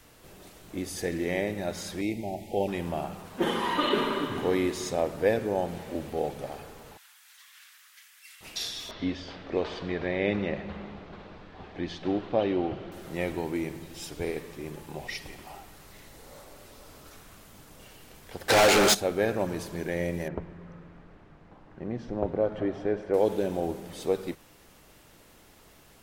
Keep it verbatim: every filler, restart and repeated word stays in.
iseljenja svima onima koji sa verom u Boga i kroz smirenje pristupaju njegovim svetim moštima. Kad kažem sa verom i smirenjem, mi mislimo, braćo i sestre, odajemo u sveti